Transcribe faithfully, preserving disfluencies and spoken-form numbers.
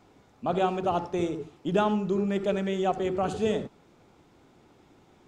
මගේ අම්මේ තාත්තේ ඉඩම් දුන්න එක නෙමෙයි අපේ ප්‍රශ්නේ.